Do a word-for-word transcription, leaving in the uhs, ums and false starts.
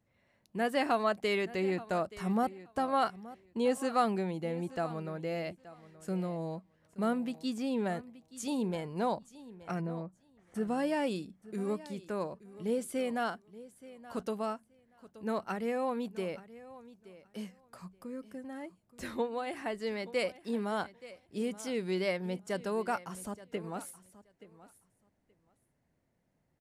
なぜハマっているというと、たまたまニュース番組で見たもので、その万引き G メン、G メンのあの素早い動きと冷静な言葉のあれを見て、え、かっこよくないと思い始めて、今 YouTube でめっちゃ動画漁ってます。